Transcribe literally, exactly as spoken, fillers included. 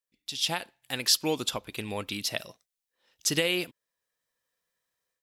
to chat and explore the topic in more detail. Today,